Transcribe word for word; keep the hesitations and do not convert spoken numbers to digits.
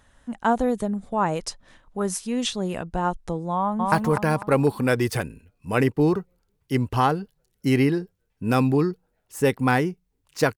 other than white was usually about the long आठवटा प्रमुख नदी छन् मणिपुर, इम्फाल, इरिल, नम्बुल, सेकमाई, चक